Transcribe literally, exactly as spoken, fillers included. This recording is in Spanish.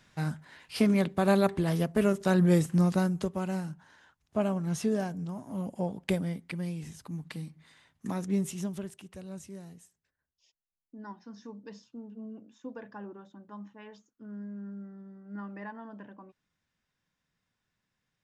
Ah, genial para la playa, pero tal vez no tanto para, para una ciudad, ¿no? O, o ¿qué me, qué me dices? Como que más bien sí son fresquitas las ciudades. No, son su- es un- un súper caluroso, entonces mm, no, en verano no te recomiendo.